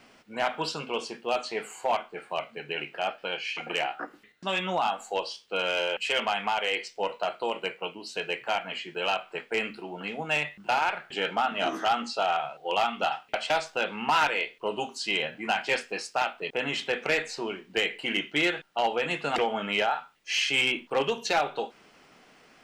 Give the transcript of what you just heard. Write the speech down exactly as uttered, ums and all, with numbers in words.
ne-a pus într-o situație foarte, foarte delicată și grea. Noi nu am fost uh, cel mai mare exportator de produse de carne și de lapte pentru Uniune, dar Germania, Franța, Olanda, această mare producție din aceste state pe niște prețuri de chilipir au venit în România și producția autohtonă